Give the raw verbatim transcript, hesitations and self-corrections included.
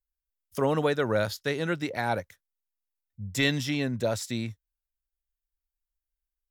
Throwing away the rest, they entered the attic. Dingy and dusty,